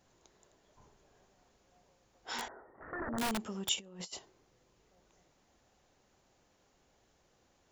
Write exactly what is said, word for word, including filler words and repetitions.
у меня не получилось